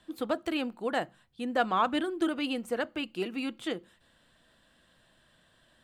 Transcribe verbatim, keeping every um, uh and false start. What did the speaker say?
சுபத்திரையும் கூட இந்த மாபெரும் துறவியின் சிறப்பை கேள்வியுற்று